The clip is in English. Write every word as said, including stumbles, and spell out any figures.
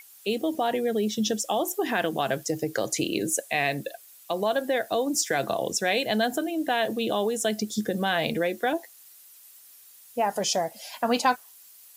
able-bodied relationships also had a lot of difficulties and a lot of their own struggles, right? And that's something that we always like to keep in mind, right, Brooke? Yeah, for sure. And we talk